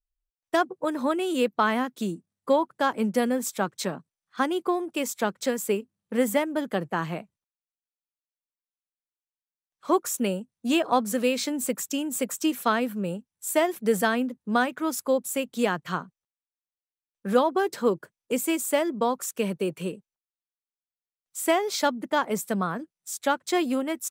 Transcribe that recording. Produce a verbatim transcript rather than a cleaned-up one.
तब उन्होंने ये पाया कि कोक का इंटरनल स्ट्रक्चर हनीकॉम्ब के स्ट्रक्चर से रिजेंबल करता है। हुक्स ने ये ऑब्जर्वेशन सोलह सौ पैंसठ में सेल्फ डिजाइन्ड माइक्रोस्कोप से किया था। रॉबर्ट हुक इसे सेल बॉक्स कहते थे। सेल शब्द का इस्तेमाल स्ट्रक्चर यूनिट्स